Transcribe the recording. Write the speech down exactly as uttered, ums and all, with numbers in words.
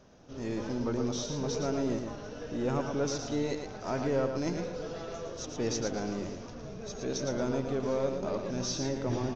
ये इतनी बड़ी मस, मसला नहीं है। यहाँ प्लस के आगे आपने स्पेस लगानी है। स्पेस लगाने के बाद आपने सेंड कमांड